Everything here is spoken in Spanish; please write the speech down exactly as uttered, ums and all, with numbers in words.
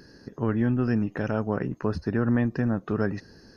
Oriundo de Nicaragua y posteriormente naturalizado.